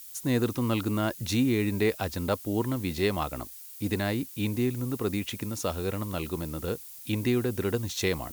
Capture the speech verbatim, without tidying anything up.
നേതൃത്വം നൽകുന്ന ജി ഏഴിന്റെ അജണ്ട പൂർണ്ണ വിജയമാകണം. ഇതിനായി ഇന്ത്യയിൽ നിന്ന് പ്രതീക്ഷിക്കുന്ന സഹകരണം നൽകുമെന്നത് ഇന്ത്യയുടെ ദൃഢനിശ്ചയമാണ്.